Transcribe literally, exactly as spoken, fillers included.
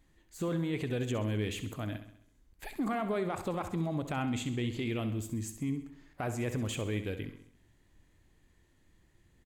ظلمیه که داره جامعه بهش میکنه. فکر میکنم گاهی وقتا وقتی ما متهم میشیم به اینکه ایران دوست نیستیم، وضعیت مشابهی داریم.